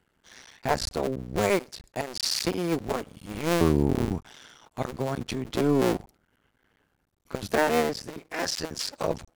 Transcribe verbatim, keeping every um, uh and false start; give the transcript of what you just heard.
has to wait and see what you are going to do. Because that is the essence of